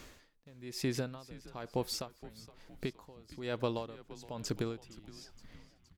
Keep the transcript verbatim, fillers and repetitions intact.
then this is another type of suffering, because we have a lot of responsibilities.